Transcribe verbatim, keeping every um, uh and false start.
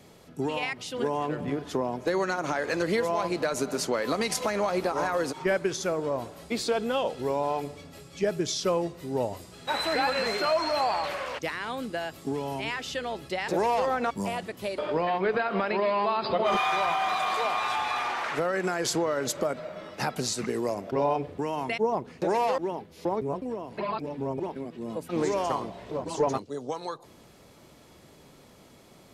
Wrong. He actually wrong. Interviewed. It's wrong. They were not hired, and here's wrong. Why he does it this way. Let me explain why he hires. Jeb is so wrong. He said no. Wrong. Jeb is so wrong. That's what that is so wrong. Down the wrong. National debt. Wrong. Wrong. Advocate. Wrong. With that money, wrong. Lost wrong. Wrong. Very nice words, but happens to be wrong. Wrong. Wrong. Wrong. Wrong. Wrong. Wrong. Wrong. Wrong. Wrong. Wrong. Wrong. Wrong. Wrong. Wrong. We have one more.